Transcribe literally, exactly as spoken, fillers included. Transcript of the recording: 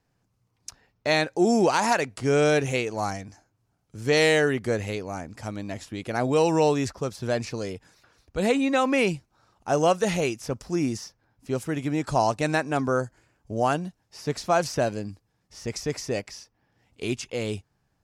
And, ooh, I had a good hate line. Very good hate line coming next week. And I will roll these clips eventually. But, hey, you know me. I love the hate, so please feel free to give me a call. Again, that number, one six five seven, six six six, H A